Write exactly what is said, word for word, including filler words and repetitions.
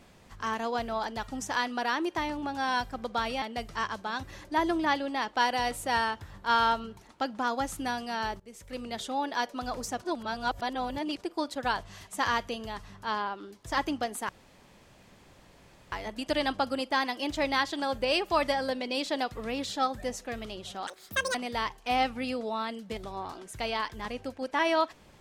Araw ano, na kung saan marami tayong mga kababayan nag-aabang, lalong-lalo na para sa um, pagbawas ng uh, diskriminasyon at mga usap ng mga ano, na multicultural sa ating, uh, um, sa ating bansa. At dito rin ang paggunita ng International Day for the Elimination of Racial Discrimination. Kanila, everyone belongs. Kaya narito po tayo